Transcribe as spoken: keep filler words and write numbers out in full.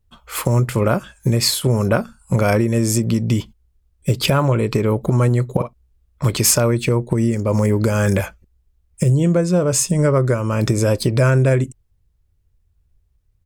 Fontula ne Ssunda ng'ali ne Zigidi, ekyamuleetera okumanyikwa mu kisaawe ky'okuyimba mu Uganda. Ennyimba ze abasinga bagamba nti za kidandali.